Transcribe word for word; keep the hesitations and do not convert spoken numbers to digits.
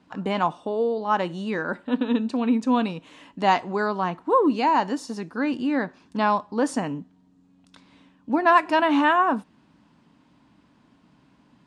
been a whole lot of year in twenty twenty that we're like, woo, yeah, this is a great year. Now, listen, we're not going to have